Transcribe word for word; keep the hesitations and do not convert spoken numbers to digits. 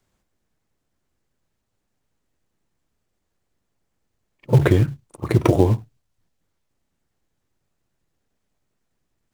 Ok, ok, pourquoi?